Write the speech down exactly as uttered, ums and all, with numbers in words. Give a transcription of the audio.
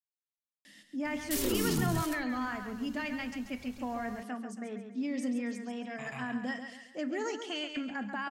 Yeah, so he was no longer alive when he died in nineteen fifty-four, and the film was made years and years later. Um, the, it really came about